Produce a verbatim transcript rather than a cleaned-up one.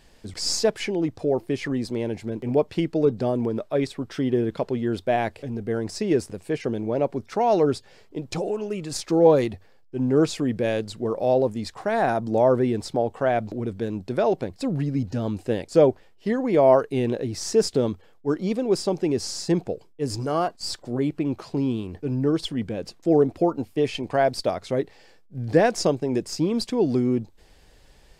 There's exceptionally poor fisheries management. And what people had done when the ice retreated a couple years back in the Bering Sea is the fishermen went up with trawlers and totally destroyed the nursery beds where all of these crab larvae and small crab would have been developing. It's a really dumb thing. So here we are in a system where even with something as simple as not scraping clean the nursery beds for important fish and crab stocks, right? That's something that seems to elude